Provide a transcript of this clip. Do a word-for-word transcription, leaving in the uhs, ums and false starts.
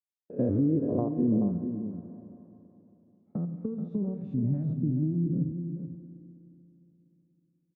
Every often. Our first selection has to do